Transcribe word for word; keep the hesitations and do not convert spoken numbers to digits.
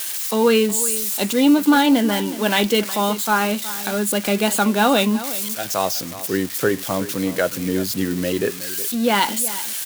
always a dream of mine, and then when I did qualify, I was like, I guess I'm going. That's awesome. Were you pretty pumped when you got the news you made it? Yes.